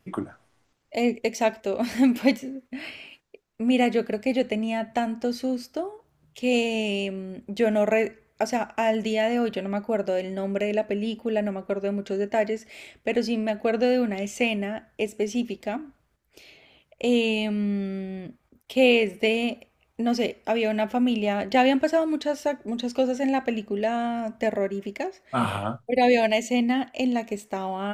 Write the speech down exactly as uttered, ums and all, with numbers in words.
película. Eh, exacto. Pues mira, yo creo que yo tenía tanto susto que mm, yo no re- o sea, al día de hoy yo no me acuerdo del nombre de la película, no me acuerdo de muchos detalles, pero sí me acuerdo de una escena específica em, que es de, no sé, había una familia, ya habían pasado muchas, ac- muchas cosas en la película terroríficas, Ajá. pero había una escena en la que estaban